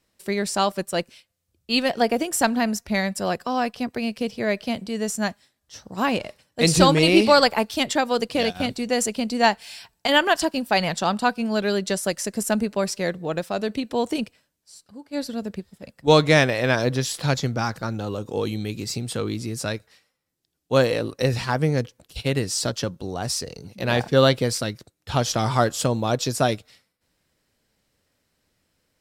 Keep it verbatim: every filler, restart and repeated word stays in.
for yourself. It's like, even like, I think sometimes parents are like, oh, I can't bring a kid here. I can't do this and that. Try it. Like and so many me, people are like, I can't travel with a kid. Yeah. I can't do this. I can't do that. And I'm not talking financial. I'm talking literally just like, so, cause some people are scared. What if other people think? Who cares what other people think? Well, again, and I just touching back on the like, oh, you make it seem so easy. It's like, what well, is having a kid is such a blessing. And yeah. I feel like it's like touched our heart so much. It's like,